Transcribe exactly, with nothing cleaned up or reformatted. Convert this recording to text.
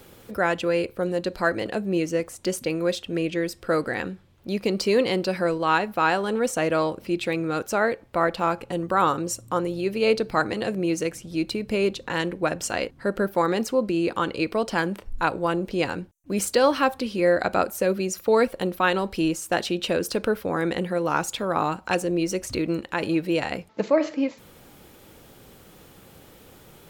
Graduate from the Department of Music's Distinguished Majors program. You can tune into her live violin recital featuring Mozart, Bartók, and Brahms on the U V A Department of Music's YouTube page and website. Her performance will be on April tenth at one p.m. We still have to hear about Sophie's fourth and final piece that she chose to perform in her last hurrah as a music student at U V A. The fourth piece